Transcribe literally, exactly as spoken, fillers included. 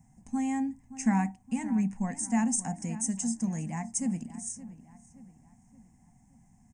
Plan, track, and report status updates such as delayed activities.